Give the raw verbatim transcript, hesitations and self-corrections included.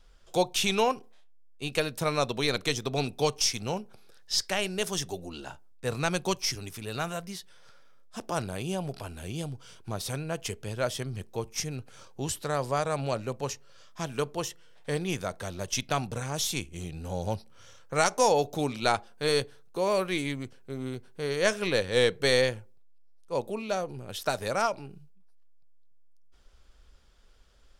κόκκινο, ή καλύτερα να το πω για να πιάσει το πόν κότσινο, σκάει νέφος η κοκούλα. Περνάμε κότσινο, η φιλενάδα της. Α, Παναία μου, Παναία μου, μα σαν να τσεπέρασε με κότσινο, ούστρα βάρα μου, αλλό πως, αλλό πως, εν είδα καλά, τσι ήταν πράσινο. Ρακό, κούλα, ε, κόρη, ε, ε, έγλε, επέ. Ο κούλα, σταθερά.